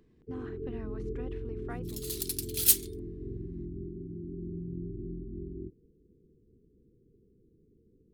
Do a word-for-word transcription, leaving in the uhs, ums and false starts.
No, but I was dreadfully frightened.